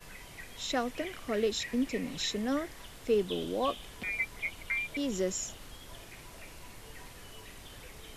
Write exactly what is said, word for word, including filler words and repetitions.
Shelton College International, Faber Walk, Ezes.